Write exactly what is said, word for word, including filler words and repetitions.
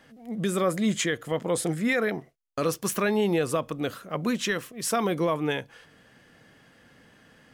безразличие к вопросам веры, распространение западных обычаев и, самое главное,